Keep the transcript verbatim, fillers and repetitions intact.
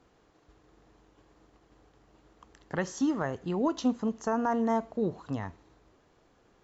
красивая и очень функциональная кухня